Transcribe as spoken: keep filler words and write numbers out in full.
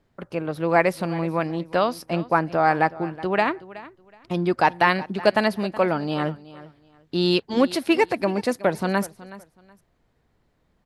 porque los lugares son muy bonitos en cuanto a la cultura. En Yucatán, Yucatán es muy colonial y mucho, fíjate que muchas personas